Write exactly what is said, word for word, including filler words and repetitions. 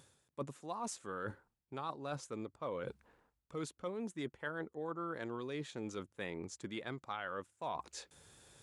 But the philosopher, not less than the poet, postpones the apparent order and relations of things to the empire of thought.